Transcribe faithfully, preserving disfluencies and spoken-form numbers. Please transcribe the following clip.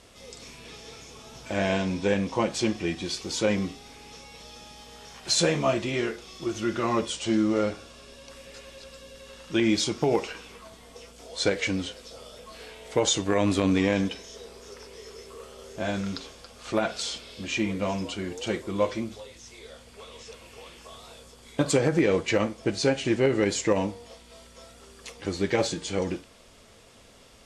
And then quite simply just the same same idea with regards to uh, the support sections. Phosphor bronze on the end and flats machined on to take the locking. It's a heavy old chunk, but it's actually very very strong because the gussets hold it